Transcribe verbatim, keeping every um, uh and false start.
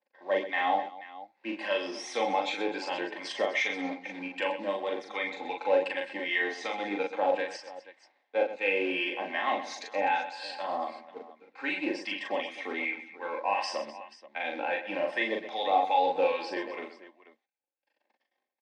right now because so much of it is under construction and we don't know what it's going to look like in a few years. So many of the projects that they announced at um, the previous D twenty-three were awesome. And I, you know, if they had pulled off all of those, it would have